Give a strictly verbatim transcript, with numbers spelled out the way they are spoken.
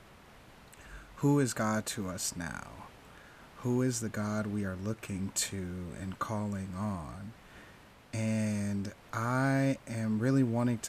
Who is God to us now? Who is the God we are looking to and calling on? And I am really wanting